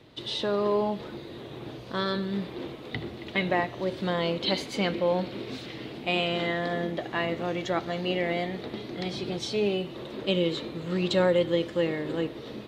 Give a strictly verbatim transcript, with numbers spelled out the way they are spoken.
So um, I'm back with my test sample, and I've already dropped my meter in, and as you can see, it is retardedly clear. Like,